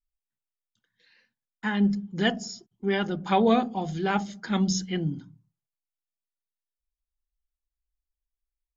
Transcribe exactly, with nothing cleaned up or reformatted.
And that's where the power of love comes in.